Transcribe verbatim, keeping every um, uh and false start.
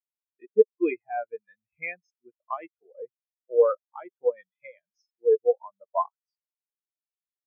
They typically have an Enhanced with iToy or iToy Enhanced label on the box.